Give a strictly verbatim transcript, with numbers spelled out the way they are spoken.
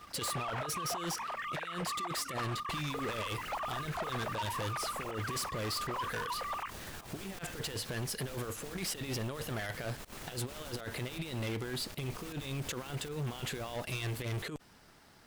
to small businesses and to extend P U A, unemployment benefits for displaced workers. We have participants in over forty cities in North America, as well as our Canadian neighbors, including Toronto, Montreal, and Vancouver.